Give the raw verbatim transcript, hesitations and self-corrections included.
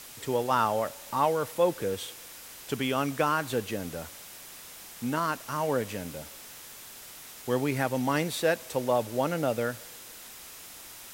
to allow our, our focus to be on God's agenda, not our agenda, where we have a mindset to love one another